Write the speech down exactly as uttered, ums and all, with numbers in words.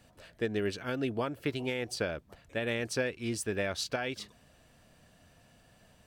then there is only one fitting answer. That answer is that our state